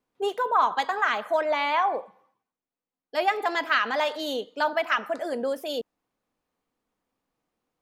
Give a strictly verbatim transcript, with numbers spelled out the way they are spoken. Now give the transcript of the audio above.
นี่ก็บอกไปตั้งหลายคนแล้วแล้วยังจะมาถามอะไรอีกลองไปถามคนอื่นดูสิ